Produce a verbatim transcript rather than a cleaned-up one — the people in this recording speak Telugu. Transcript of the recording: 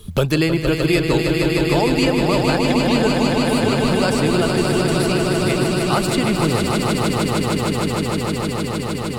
బందిలేని ప్రక్రియతో కాంబియం వాక్యూమ్ క్లీనర్ సేవలు అందించడం చూసి ఆశ్చర్యపోయాను.